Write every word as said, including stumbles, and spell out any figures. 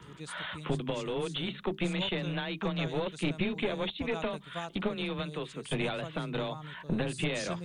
futbolu. Dziś skupimy się na ikonie włoskiej piłki, a właściwie to ikonie Juventusu, czyli Alessandro Del Piero.